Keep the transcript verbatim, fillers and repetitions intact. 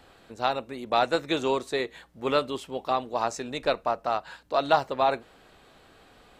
इंसान अपनी इबादत के ज़ोर से बुलंद उस मुकाम को हासिल नहीं कर पाता, तो अल्लाह तबारक